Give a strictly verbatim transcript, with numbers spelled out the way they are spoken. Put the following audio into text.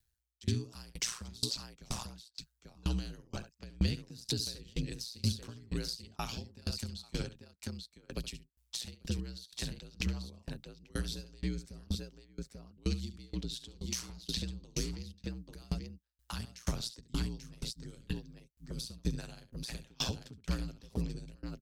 Do I trust I trust God? No matter what, if I make this decision, it seems pretty risky. I hope that comes good. That comes good. But you take the risk and it doesn't turn well. And it doesn't. Where does that leave you with God? Where does that leave you with God? Will you be able to still trust Him, believe Him, God? I trust that you will make good from something that I had hoped would turn out differently than it